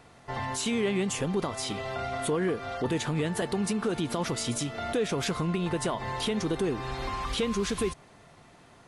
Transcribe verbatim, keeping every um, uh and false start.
其余人员全部到齐。昨日我队成员在东京各地遭受袭击，对手是横滨一个叫天竺的队伍。天竺是最